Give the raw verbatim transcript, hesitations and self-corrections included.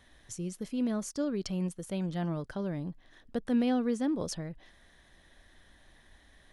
The female still retains the same general coloring, but the male resembles her.